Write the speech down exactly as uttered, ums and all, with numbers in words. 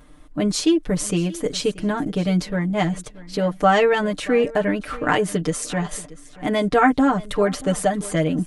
When she perceives that she cannot get into her nest, she will fly around the tree uttering cries of distress, and then dart off towards the sun setting.